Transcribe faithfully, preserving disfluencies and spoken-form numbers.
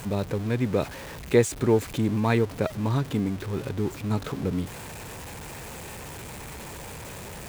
ꯕꯥ ꯇꯧꯅꯔꯤꯕ ꯀꯦꯁꯄꯔꯣꯚꯀꯤ ꯃꯥꯌꯣꯛꯇ ꯃꯍꯥꯛꯀꯤ ꯃꯤꯡꯊꯣꯜ ꯑꯗꯨ ꯉꯥꯛꯊꯣꯛꯂꯝꯃꯤ꯫